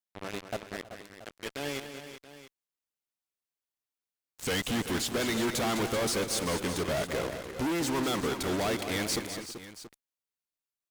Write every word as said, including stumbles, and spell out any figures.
All right, have a great night. Good night. Thank you for spending your time with us at Smokin' Tobacco. Please remember to like and subscribe.